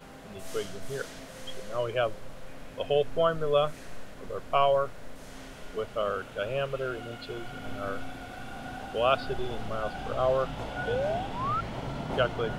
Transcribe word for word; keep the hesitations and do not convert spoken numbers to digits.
in the equation here. So now we have the whole formula with our power, with our diameter in inches, and our velocity in miles per hour. And calculate